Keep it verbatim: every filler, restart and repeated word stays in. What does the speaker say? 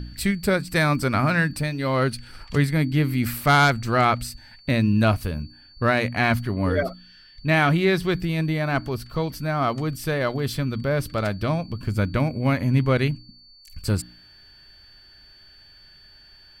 two touchdowns and one hundred ten yards, or he's going to give you five drops and nothing right afterwards. Yeah. Now, he is with the Indianapolis Colts now. I would say I wish him the best, but I don't, because I don't want anybody to